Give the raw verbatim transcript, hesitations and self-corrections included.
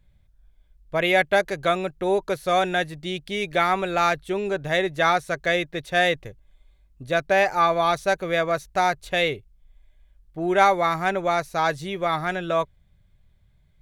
पर्यटक गंगटोक सँ नजदीकी गाम लाचुंग धरि जा सकैत छथि, जतय आवासक व्यवस्था छै, पूरा वाहन वा साझी वाहन लऽ।